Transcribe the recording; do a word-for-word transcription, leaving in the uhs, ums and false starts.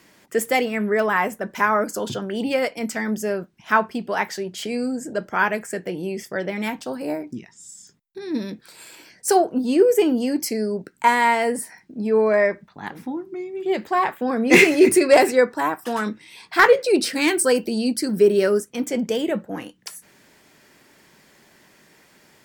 to study and realize the power of social media in terms of how people actually choose the products that they use for their natural hair? Yes. Hmm. So using YouTube as your platform, maybe? Yeah, platform. Using YouTube as your platform. How did you translate the YouTube videos into data points?